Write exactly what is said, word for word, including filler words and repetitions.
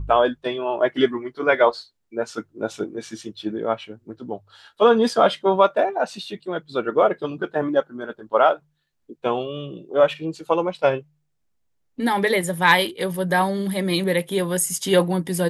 Então ele tem um equilíbrio muito legal nessa, nessa, nesse sentido, eu acho muito bom. Falando nisso, eu acho que eu vou até assistir aqui um episódio agora, que eu nunca terminei a primeira temporada, então eu acho que a gente se fala mais tarde. Não, beleza, vai. Eu vou dar um remember aqui, eu vou assistir algum episódio